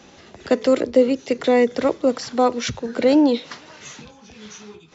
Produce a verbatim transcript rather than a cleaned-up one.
который давид играет роблокс бабушку гренни